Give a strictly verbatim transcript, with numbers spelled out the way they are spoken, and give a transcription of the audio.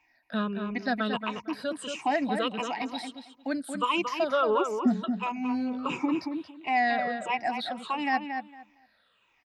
Ähm, mittlerweile achtundvierzig Folgen gesagt, also eigentlich uns weit voraus. Ähm, und, äh, und seid also schon voll da